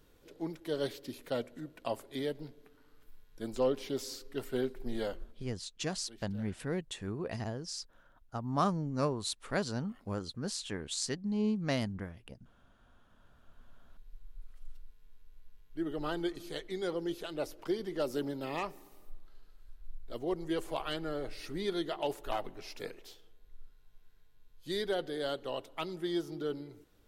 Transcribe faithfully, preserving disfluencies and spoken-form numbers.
und Gerechtigkeit übt auf Erden, denn solches gefällt mir. He has just been referred to as, among those present was Mister Sidney Mandragon. Liebe Gemeinde, ich erinnere mich an das Predigerseminar. Da wurden wir vor eine schwierige Aufgabe gestellt. Jeder der dort Anwesenden